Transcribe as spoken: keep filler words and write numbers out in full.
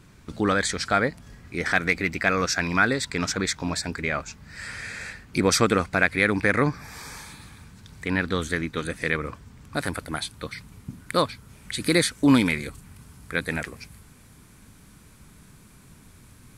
el culo a ver si os cabe y dejar de criticar a los animales que no sabéis cómo están criados. Y vosotros, para criar un perro, tener dos deditos de cerebro. No hacen falta más, dos. Dos. Si quieres, uno y medio, pero tenerlos.